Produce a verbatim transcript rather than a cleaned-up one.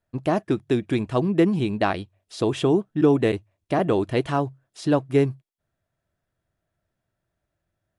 cá cược từ truyền thống đến hiện đại, xổ số, lô đề, cá độ thể thao, slot game.